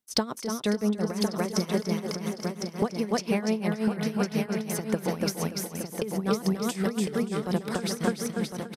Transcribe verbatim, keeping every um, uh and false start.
Stop, Stop disturbing the rest of the What you're what tearing and hurting, said the voice, is not true, but a person.